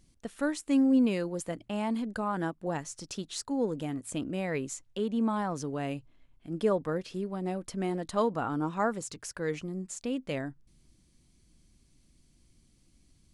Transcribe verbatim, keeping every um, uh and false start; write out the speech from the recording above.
The first thing we knew was that Anne had gone up west to teach school again at Saint Mary's, eighty miles away, and Gilbert, he went out to Manitoba on a harvest excursion and stayed there.